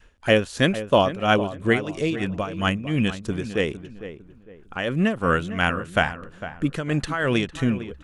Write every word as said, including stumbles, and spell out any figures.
I have since thought that I was greatly aided by my newness to this age. I have never, as a matter of fact, become entirely attuned to it.